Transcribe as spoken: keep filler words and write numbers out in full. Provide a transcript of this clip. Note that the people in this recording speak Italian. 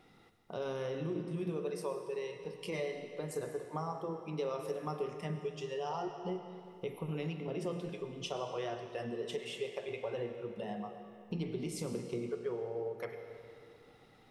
Eh, lui, lui doveva risolvere perché il Benz era fermato, quindi aveva fermato il tempo in generale e con un enigma risolto ricominciava poi a riprendere, cioè riuscivi a capire qual era il problema. Quindi è bellissimo perché eri proprio capi-